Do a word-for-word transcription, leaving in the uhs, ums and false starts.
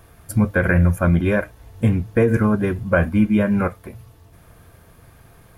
mismo terreno familiar, en Pedro de Valdivia Norte.